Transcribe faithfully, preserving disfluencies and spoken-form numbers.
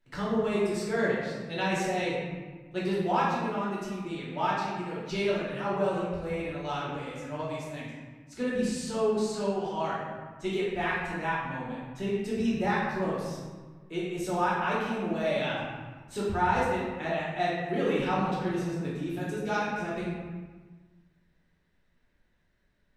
come away discouraged. And I say, like just watching it on the T V and watching, you know, Jalen and how well he played in a lot of ways and all these things, it's going to be so, so hard to get back to that moment, to, to be that close. It, so I, I came away uh, surprised at, at, at really how much criticism the defense has gotten, because I think